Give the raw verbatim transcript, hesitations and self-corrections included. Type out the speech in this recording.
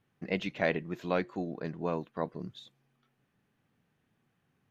educated with local and world problems.